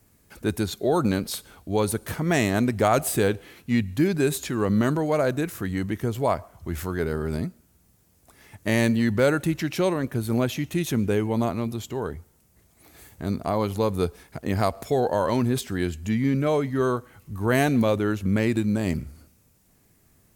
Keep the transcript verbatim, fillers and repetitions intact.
that this ordinance was a command. God said, you do this to remember what I did for you, because why? We forget everything. And you better teach your children, because unless you teach them, they will not know the story. And I always love the you know, how poor our own history is. Do you know your grandmother's maiden name?